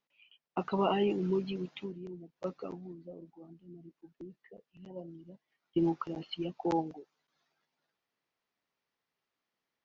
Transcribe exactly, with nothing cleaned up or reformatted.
akaba ari umujyi uturiye umupaka uhuza u Rwanda na Repubulika Iharanira Demokarasi ya Congo